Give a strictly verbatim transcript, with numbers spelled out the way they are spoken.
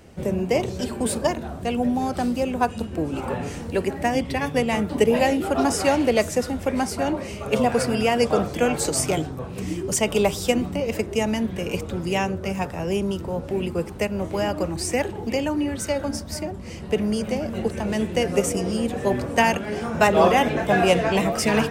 Entender y juzgar de algún modo también los actos públicos. Lo que está detrás de la entrega de información, del acceso a información, es la posibilidad de control social. O sea, que la gente, efectivamente, estudiantes, académicos, público externo, pueda conocer de la Universidad de Concepción, permite justamente decidir, optar, valorar también las acciones